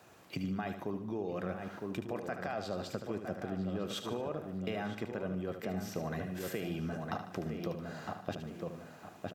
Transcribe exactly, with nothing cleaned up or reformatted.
e di Michael Gore, che porta a casa la statuetta per il miglior score e anche per la miglior canzone, Fame, appunto.